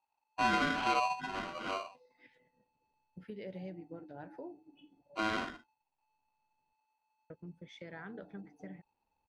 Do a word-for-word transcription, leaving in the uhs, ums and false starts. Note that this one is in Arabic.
وفي الإرهابي برضه، عارفه؟ رقم في الشارع، عنده أفلام كتير.